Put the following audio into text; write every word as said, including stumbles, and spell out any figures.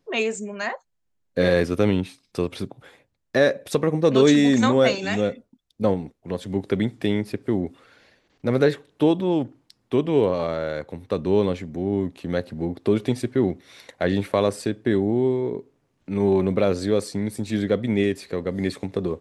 mesmo, né? É, exatamente. Só pra, é só para computador e Notebook não não é, tem, né? não é. Não, o notebook também tem C P U. Na verdade, todo, todo ah, computador, notebook, MacBook, todos têm C P U. A gente fala C P U no, no Brasil, assim, no sentido de gabinete, que é o gabinete de computador.